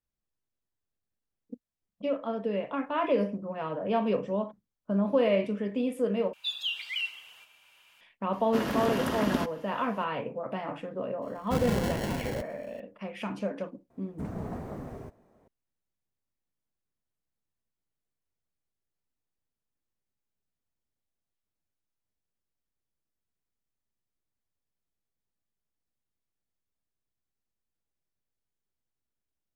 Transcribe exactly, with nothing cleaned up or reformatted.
就呃，对，二发这个挺重要的，要么有时候可能会就是第一次没有，然后包包了以后呢，我再二发一会儿，半小时左右，然后再再开始开始上气儿蒸。嗯。